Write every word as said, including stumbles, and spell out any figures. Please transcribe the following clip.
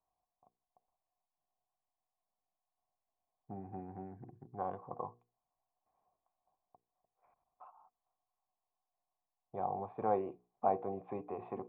うん、うん、うん、うん。なるほど。いや、面白いバイトについて知る